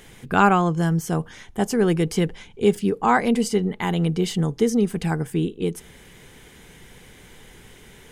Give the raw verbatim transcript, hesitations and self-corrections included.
got all of them, so that's a really good tip. If you are interested in adding additional Disney photography, it's